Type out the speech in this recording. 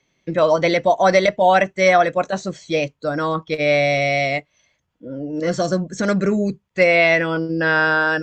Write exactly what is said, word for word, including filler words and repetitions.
esempio, ho delle, po- ho delle porte, ho le porte a soffietto, no? Che, mm, non so, son- sono brutte, non,